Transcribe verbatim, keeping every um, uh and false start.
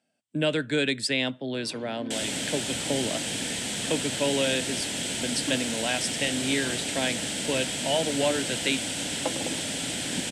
Another good example is around like Coca-Cola. Coca-Cola has been spending the last ten years trying to put all the water that they